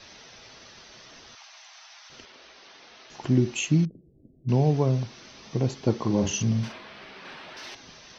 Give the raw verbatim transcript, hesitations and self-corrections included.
включи новое простоквашино